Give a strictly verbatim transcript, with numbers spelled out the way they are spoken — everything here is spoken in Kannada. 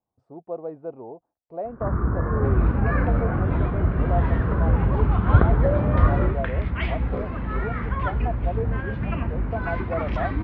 ಸೂಪರ್ವೈಸರು ಕ್ಲೈಂಟ್ ಆಫೀಸರ್ ಸಣ್ಣ ಕಲೆ ಕೆಲಸ ಮಾಡಿದಾರಲ್ಲ